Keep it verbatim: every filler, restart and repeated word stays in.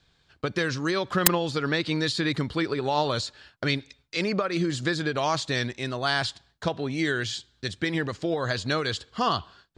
but there's real criminals that are making this city completely lawless. I mean, anybody who's visited Austin in the last couple years that's been here before has noticed, huh,